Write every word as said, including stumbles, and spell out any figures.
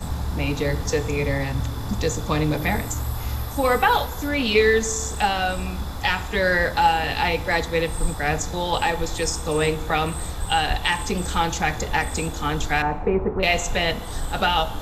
major to theater and disappointing my parents. For about three years um, after uh, I graduated from grad school, I was just going from uh, acting contract to acting contract. Basically, I spent about